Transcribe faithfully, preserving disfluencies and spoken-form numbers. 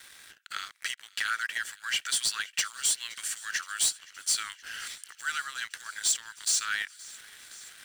uh, people gathered here for worship. This was like Jerusalem before Jerusalem. And so a really, really important historical site.